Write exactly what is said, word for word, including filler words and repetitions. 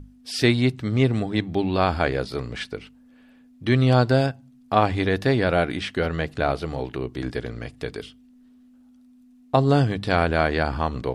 Seyyid Mir Muhibbullah'a yazılmıştır. Dünyada ahirete yarar iş görmek lazım olduğu bildirilmektedir. Allahü Teala'ya hamd